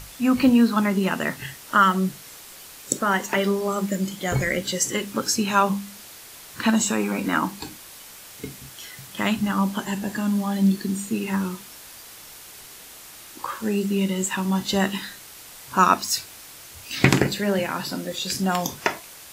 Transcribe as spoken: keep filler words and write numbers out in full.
you can use one or the other. Um, but I love them together. It just, it looks, see how, kind of show you right now. Okay, now I'll put Epic on one and you can see how crazy it is, how much it pops. It's really awesome. There's just no